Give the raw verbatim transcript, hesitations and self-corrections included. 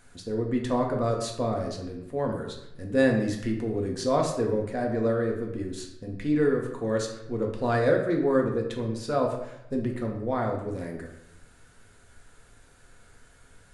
There would be talk about spies and informers, and then these people would exhaust their vocabulary of abuse, and Peter, of course, would apply every word of it to himself, then become wild with anger.